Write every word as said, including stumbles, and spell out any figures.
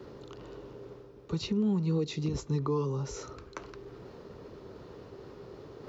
почему у него чудесный голос